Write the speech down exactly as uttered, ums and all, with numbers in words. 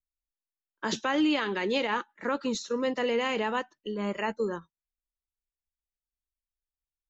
Aspaldian, gainera, rock instrumentalera erabat lerratu da.